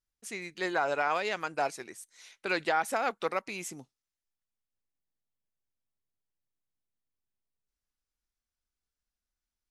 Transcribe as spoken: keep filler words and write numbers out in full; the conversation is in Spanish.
Sí, le ladraba y a mandárseles. Pero ya se adaptó rapidísimo.